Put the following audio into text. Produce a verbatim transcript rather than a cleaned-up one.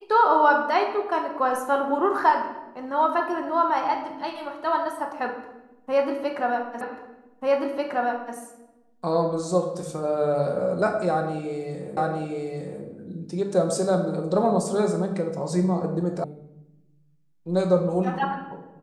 هو بدايته كان كويس، فالغرور خده ان هو فاكر ان هو ما يقدم اي محتوى الناس هتحبه. هي دي الفكرة بس. هي دي الفكرة بس. اه بالظبط. فلا يعني يعني انت جبت امثله من الدراما المصريه زمان، كانت عظيمه، قدمت نقدر نقول